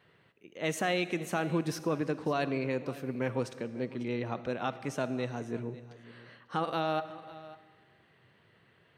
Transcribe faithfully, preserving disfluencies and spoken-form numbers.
ऐसा एक इंसान हूँ जिसको अभी तक हुआ नहीं है, तो फिर मैं होस्ट करने के लिए यहाँ पर आपके सामने हाजिर हूँ। हाँ,